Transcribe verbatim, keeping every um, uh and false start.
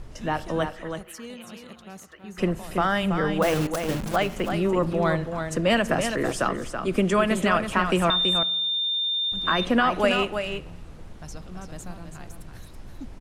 to that electric. You can find your way to the life that you were born to manifest for yourself. You can join us now at Kathy Hart. I cannot wait.